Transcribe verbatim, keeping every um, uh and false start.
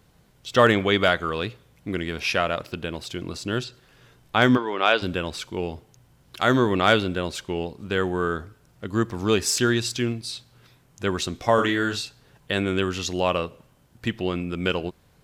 starting way back early. I'm going to give a shout out to the dental student listeners. I remember when I was in dental school, I remember when I was in dental school, there were a group of really serious students. There were some partiers, and then there was just a lot of people in the middle.